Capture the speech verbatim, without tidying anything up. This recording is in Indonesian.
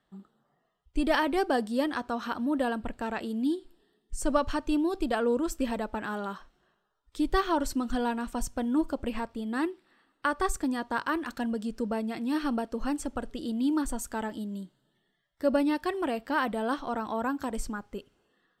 Tidak ada bagian atau hakmu dalam perkara ini, sebab hatimu tidak lurus di hadapan Allah. Kita harus menghela nafas penuh keprihatinan atas kenyataan akan begitu banyaknya hamba Tuhan seperti ini masa sekarang ini. Kebanyakan mereka adalah orang-orang karismatik.